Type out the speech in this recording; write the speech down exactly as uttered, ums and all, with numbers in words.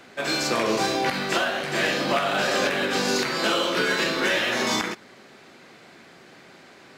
So black and white and silver and red.